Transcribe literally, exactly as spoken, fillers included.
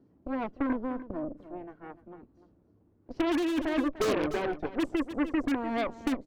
Yeah, three and a half months. Three and a half months. So we're going to go to this is, this is my uh,